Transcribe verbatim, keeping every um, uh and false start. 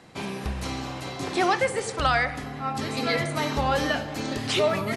Okay, what is this floor? Um, this floor is my hall. Going